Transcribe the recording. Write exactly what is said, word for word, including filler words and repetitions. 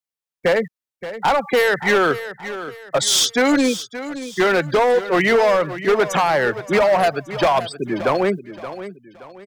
Okay? Okay. I don't care if you're, care if you're a student, student, you're an adult, or you are you're retired. We all have jobs to do, don't we?